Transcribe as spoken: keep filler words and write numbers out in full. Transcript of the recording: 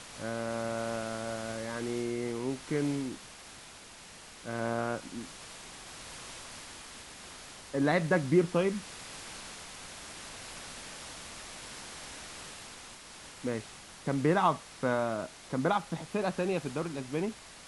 آه يعني ممكن آه اللعيب ده كبير طيب. ماشي. كان بيلعب في كان بيلعب في فرقة تانية في الدوري الاسباني.